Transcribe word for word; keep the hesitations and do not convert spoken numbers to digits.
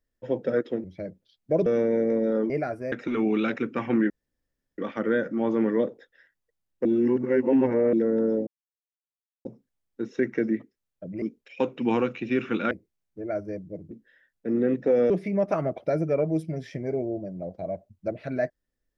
بتاعتهم. مش عارف برضه آه، ايه العذاب. الأكل والأكل بتاعهم بيبقى حراق معظم الوقت، فيبقى ال- السكة دي طب ليه تحط بهارات كتير في الأكل ليه العذاب برضه. إن أنت في مطعم أنا كنت عايز اجربه اسمه شيميرو رومان، لو تعرفه، ده محل اكل